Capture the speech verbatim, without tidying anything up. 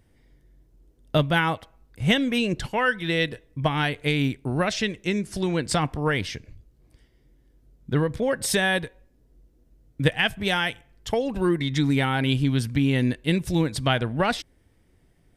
about him being targeted by a Russian influence operation. The report said the F B I told Rudy Giuliani he was being influenced by the Russian